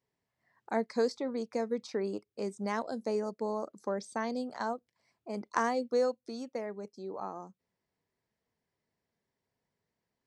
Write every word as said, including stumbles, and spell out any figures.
Our Costa Rica retreat is now available for signing up, and I will be there with you all.